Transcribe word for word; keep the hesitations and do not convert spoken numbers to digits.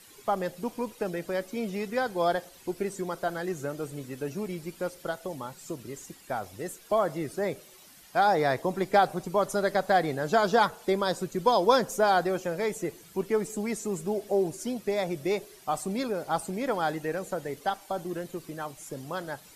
O equipamento do clube também foi atingido e agora o Criciúma está analisando as medidas jurídicas para tomar sobre esse caso. Vê se pode isso, hein? Ai, ai, complicado, futebol de Santa Catarina. Já, já, tem mais futebol? Antes, a The Ocean Race, porque os suíços do Holcim P R B assumiram, assumiram a liderança da etapa durante o final de semana